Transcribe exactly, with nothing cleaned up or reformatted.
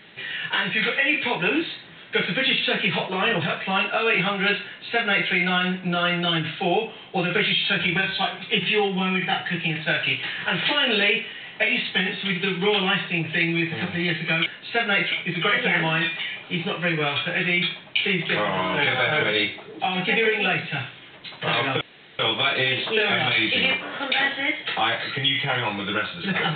And if you've got any problems, go to the British Turkey hotline or helpline oh eight hundred, seven eight three nine, nine nine four or the British Turkey website if you're worried about cooking a turkey. And finally, Eddie Spence, with the royal icing thing with a couple of years ago, seven eight three is a great friend of mine. He's not very well, so Eddie, please get oh, get better, Eddie. I'll give you a ring later. Oh, Phil, that is amazing. I, can you carry on with the rest of the stuff?